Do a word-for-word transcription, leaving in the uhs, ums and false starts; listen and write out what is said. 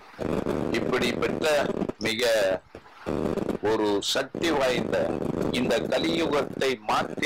இப்படிப்பட்ட மிக ஒரு சக்தி வாய்ந்த இந்த கலியுகத்தை மாற்றி